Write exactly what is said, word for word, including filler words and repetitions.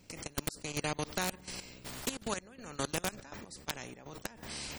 que tenemos que ir a votar. Y bueno, y no nos levantamos para ir a votar.